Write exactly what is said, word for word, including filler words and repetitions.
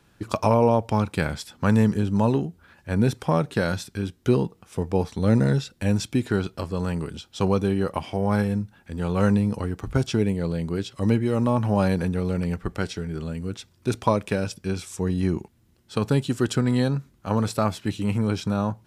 Ka'alala podcast. My name is Malu, and this podcast is built for both learners and speakers of the language. So whether you're a Hawaiian and you're learning, or you're perpetuating your language, or maybe you're a non-Hawaiian and you're learning and perpetuating the language, this podcast is for you. So thank you for tuning in. I want to stop speaking English now